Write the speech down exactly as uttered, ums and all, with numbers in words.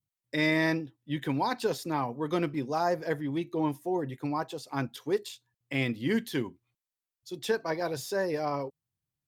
And you can watch us now. We're going to be live every week going forward. You can watch us on Twitch and YouTube. So, Chip, I got to say, uh,